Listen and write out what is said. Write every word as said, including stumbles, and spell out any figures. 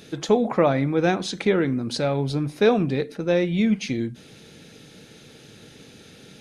the tall crane without securing themselves and filmed it for their YouTube.